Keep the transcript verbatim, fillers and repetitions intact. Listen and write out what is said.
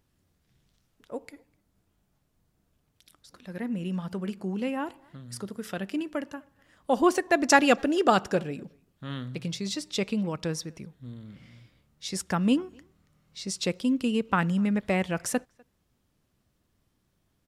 Okay okay. उसको लग रहा है मेरी माँ तो बड़ी कूल है यार, इसको तो कोई फर्क ही नहीं पड़ता, और हो सकता है बेचारी अपनी बात कर रही हो, लेकिन she is just checking waters with you. She is coming, she is checking कि ये पानी में मैं पैर रख सकती